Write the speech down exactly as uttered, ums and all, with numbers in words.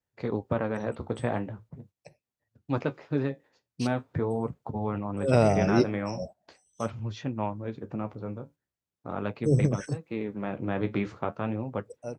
के ऊपर अगर है तो कुछ है अंडा। मतलब कि मुझे मैं प्योर कोर नॉन हाँ, वेजिटेरियन ये आदमी हूँ और मुझे नॉन-वेज इतना पसंद है। हालाँकि वही बात है कि मैं मैं भी बीफ खाता नहीं हूँ बट